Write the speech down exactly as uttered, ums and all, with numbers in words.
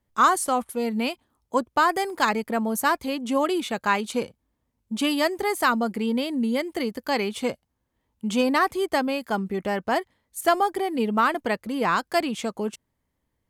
આ સોફ્ટવેરને ઉત્પાદન કાર્યક્રમો સાથે જોડી શકાય છે, જે યંત્રસામગ્રીને નિયંત્રિત કરે છે, જેનાથી તમે કમ્પ્યુટર પર સમગ્ર નિર્માણ પ્રક્રિયા કરી શકો.